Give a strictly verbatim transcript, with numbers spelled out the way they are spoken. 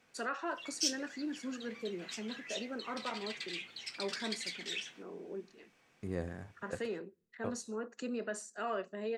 بصراحه القسم اللي انا فيه ما فيهوش غير كيمياء، احنا بناخد تقريبا اربع مواد كيمياء او خمسه كمان لو قلت يعني. يا حرفيا خمس مواد كيمياء بس. اه فهي